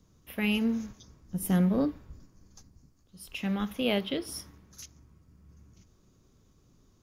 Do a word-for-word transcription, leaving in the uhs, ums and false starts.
frame assembled. Just trim off the edges.